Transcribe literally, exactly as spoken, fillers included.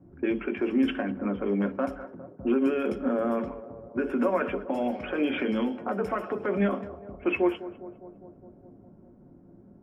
czyli przecież mieszkańcy naszego miasta, żeby e, decydować o przeniesieniu, a de facto pewnie w przyszłości